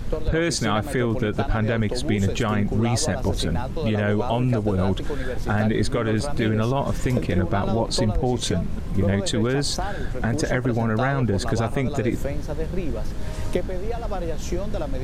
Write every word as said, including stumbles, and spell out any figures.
Personally, I feel that the pandemic has been a giant reset button, you know, on the world, and it's got us doing a lot of thinking about what's important, you know, to us and to everyone around us, because I think that it